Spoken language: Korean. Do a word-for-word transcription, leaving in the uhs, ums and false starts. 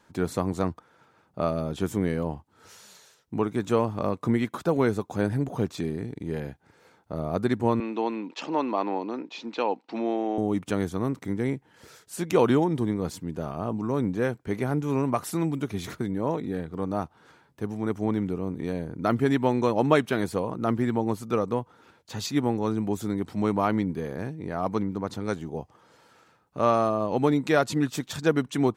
드려서 항상 아, 죄송해요. 뭐 이렇게 저 아, 금액이 크다고 해서 과연 행복할지. 예. 아, 아들이 번 돈 천 원, 만 원은 진짜 부모 입장에서는 굉장히 쓰기 어려운 돈인 것 같습니다. 물론 이제 백에 한두는 막 쓰는 분도 계시거든요. 예. 그러나 대부분의 부모님들은 예, 남편이 번 건 엄마 입장에서 남편이 번 건 쓰더라도 자식이 번 거는 못 쓰는 게 부모의 마음인데 예, 아버님도 마찬가지고 아, 어머님께 아침 일찍 찾아뵙지 못